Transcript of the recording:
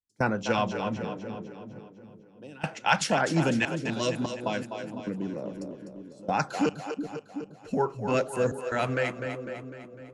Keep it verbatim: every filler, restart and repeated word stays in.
kind of job. job, job, job, job, job, job. Man, I, I try even now to love my wife. I want to be loved. I cook pork butt for her. I make.